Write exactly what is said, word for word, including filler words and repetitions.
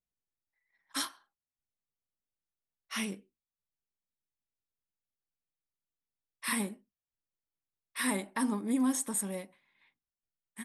あ、はい。はい。はい。あの、見ました、それ。